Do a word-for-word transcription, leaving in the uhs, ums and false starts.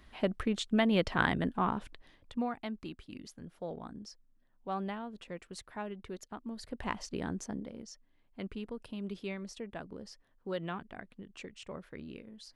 had preached many a time and oft to more empty pews than full ones, while now the church was crowded to its utmost capacity on Sundays, and people came to hear Mister Douglas, who had not darkened a church door for years.